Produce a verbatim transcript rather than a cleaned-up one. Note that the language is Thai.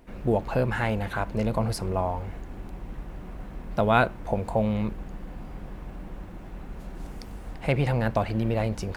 บวกเพิ่มให้นะครับในเรื่องกองทุนสำรองแต่ว่าผมคงให้พี่ทำงานต่อที่นี่ไม่ได้จริง